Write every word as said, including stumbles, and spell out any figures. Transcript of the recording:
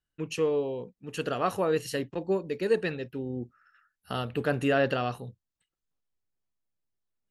mucho, mucho trabajo, a veces hay poco. ¿De qué depende tu, uh, tu cantidad de trabajo?